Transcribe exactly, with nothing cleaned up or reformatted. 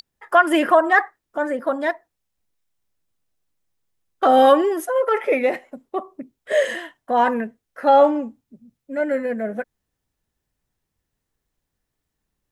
Con gì khôn nhất? Con gì khôn nhất? Không, sao con khỉ này? Con không. No, no, no, no.